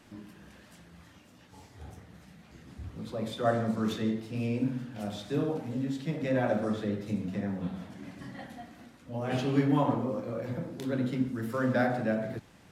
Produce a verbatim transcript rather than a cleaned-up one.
Looks like starting with verse eighteen. Uh, still, you just can't get out of verse eighteen, can we? Well, actually, we won't. We're going to keep referring back to that because